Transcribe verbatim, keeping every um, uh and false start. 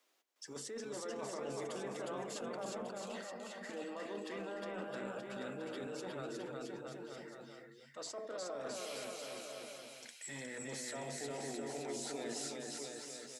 Se vocês levarem literalmente você acaba criando uma doutrina, criando doutrinas erradas. Tá só para é, mostrar um pouco como isso é.